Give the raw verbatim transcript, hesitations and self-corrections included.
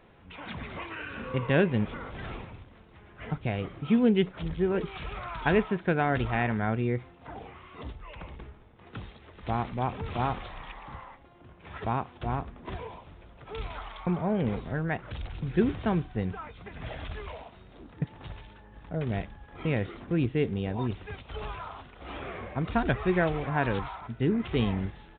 It doesn't. Okay, you wouldn't just do it. I guess it's because I already had him out here. Bop, bop, bop. Bop, bop. Come on, Ermac. Do something. Ermac. Yes, please hit me at least. I'm trying to figure out how to do things.